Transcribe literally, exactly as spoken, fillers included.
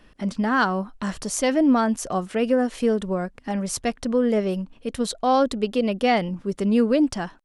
And now, after seven months of regular field work and respectable living, it was all to begin again with the new winter.